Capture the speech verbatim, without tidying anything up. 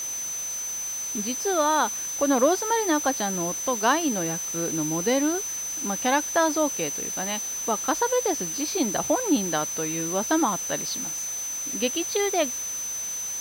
実はこのローズマリーの赤ちゃんの夫ガイの役のモデル、まあ、キャラクター造形というかねはカサベテス自身だ本人だという噂もあったりします。劇中で